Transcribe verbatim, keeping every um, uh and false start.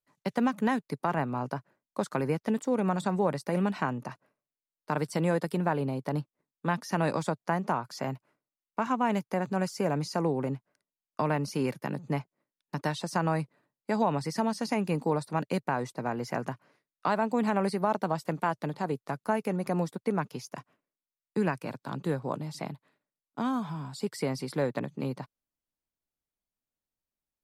että Mac näytti paremmalta, koska oli viettänyt suurimman osan vuodesta ilman häntä. Tarvitsen joitakin välineitäni, Mac sanoi osoittaen taakseen. Paha vain, etteivät ne ole siellä, missä luulin. Olen siirtänyt ne, Natasha sanoi, ja huomasi samassa senkin kuulostavan epäystävälliseltä, aivan kuin hän olisi vartavasten päättänyt hävittää kaiken, mikä muistutti Macistä. Yläkertaan työhuoneeseen. Ahaa, siksi en siis löytänyt niitä.